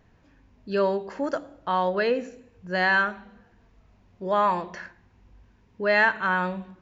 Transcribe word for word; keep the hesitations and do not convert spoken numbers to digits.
You could always then want, while on